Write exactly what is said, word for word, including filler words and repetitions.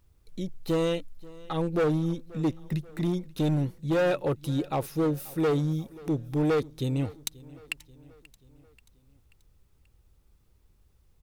Iken angboyi le krikri kenu ye oti afro flei bobole kenio.